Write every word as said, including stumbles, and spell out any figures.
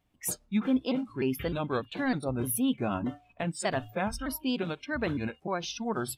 You can increase the number of turns on the Z-gun and set a faster speed on the turbine unit for a shorter speed.